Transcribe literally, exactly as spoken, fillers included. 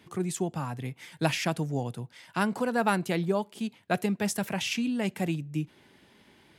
di suo padre, lasciato vuoto. Ha ancora davanti agli occhi la tempesta fra Scilla e Cariddi.